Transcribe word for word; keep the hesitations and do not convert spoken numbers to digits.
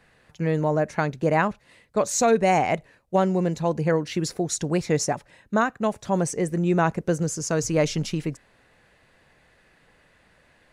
afternoon while they were trying to get out. Got so bad, one woman told the Herald she was forced to wet herself. Mark Knopf-Thomas is the Newmarket Business Association Chief Executive.